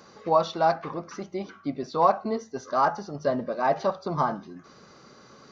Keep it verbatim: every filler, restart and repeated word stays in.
Vorschlag berücksichtigt die Besorgnis des Rates und seine Bereitschaft zum Handeln.